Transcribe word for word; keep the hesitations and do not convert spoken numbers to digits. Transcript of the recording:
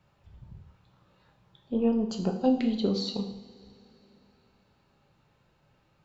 я на тебя обиделся